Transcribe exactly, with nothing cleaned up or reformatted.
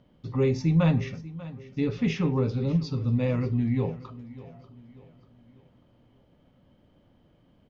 Gracie Mansion, the official residence of the Mayor of New York.